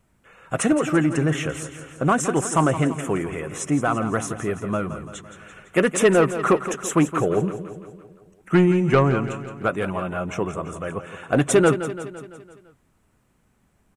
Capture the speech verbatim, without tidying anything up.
I'll tell you what's really delicious. A nice little summer hint for you here, the Steve Allen recipe of the moment. Get a tin of cooked sweet corn, Green Giant, about the only one I know, I'm sure there's others available, and a tin of...